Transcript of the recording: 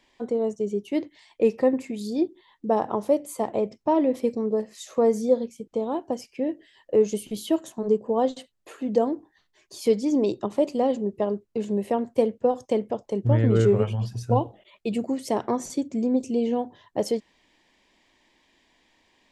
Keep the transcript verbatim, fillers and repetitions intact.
m'intéresse des études. Et comme tu dis, bah, en fait, ça aide pas le fait qu'on doit choisir, et cetera. Parce que euh, je suis sûre que ça en décourage plus d'un qui se disent, mais en fait, là, je me, per- je me ferme telle porte, telle porte, telle porte, Oui, mais oui, je vais vraiment, c'est faire ça. quoi? Et du coup, ça incite limite les gens à se